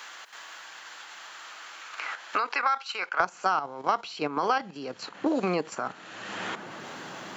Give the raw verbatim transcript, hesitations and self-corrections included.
Ну ты вообще красава, вообще молодец, умница.